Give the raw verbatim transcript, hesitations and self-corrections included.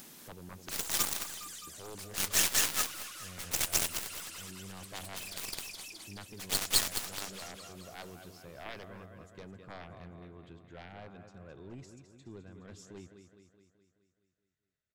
a couple months ago. We hold him, and, uh, and you know, if I have nothing left options, I will just say, all right, everyone, let's get in the car, and we will just drive until at least two of them are asleep.